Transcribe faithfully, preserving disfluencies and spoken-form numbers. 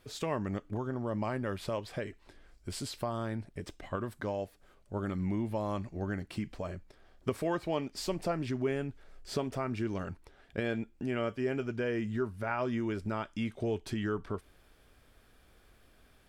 the storm, and we're going to remind ourselves, hey, this is fine. It's part of golf. We're going to move on. We're going to keep playing. The fourth one, sometimes you win, sometimes you learn. And, you know, at the end of the day, your value is not equal to your performance.